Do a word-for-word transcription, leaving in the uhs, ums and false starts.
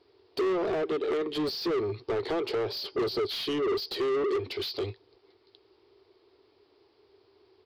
Dale added Angie's sin, by contrast, was that she was too interesting.